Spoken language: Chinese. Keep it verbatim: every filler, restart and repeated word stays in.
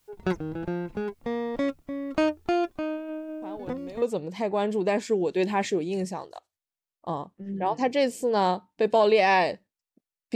反正我没有怎么太关注，但是我对他是有印象的。嗯，然后他这次呢被爆恋爱，